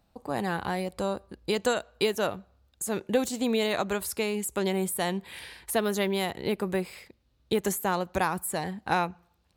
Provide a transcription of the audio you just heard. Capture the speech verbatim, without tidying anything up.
spokojená a je to, je to, je to jsem do určitý míry obrovský splněný sen. Samozřejmě jako bych, je to stále práce a